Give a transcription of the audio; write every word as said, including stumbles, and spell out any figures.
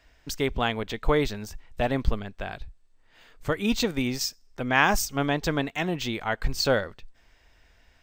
landscape language equations that implement that. For each of these, the mass, momentum, and energy are conserved.